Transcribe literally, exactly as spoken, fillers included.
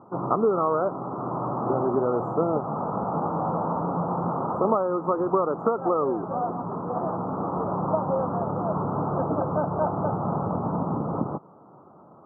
I'm doing all right. Let me get out of the sun. Somebody looks like they brought a truckload.